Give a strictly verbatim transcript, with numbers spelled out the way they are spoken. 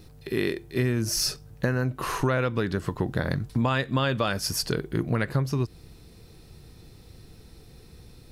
it is an incredibly difficult game. My my advice is to, when it comes to the